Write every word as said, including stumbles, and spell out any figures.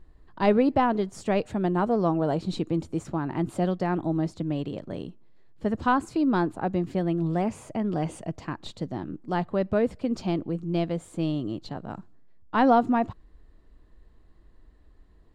I rebounded straight from another long relationship into this one and settled down almost immediately. For the past few months, I've been feeling less and less attached to them, like we're both content with never seeing each other. I love my